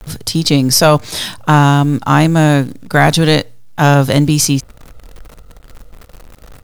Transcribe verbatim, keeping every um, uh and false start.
teaching. So um, I'm a graduate of N B C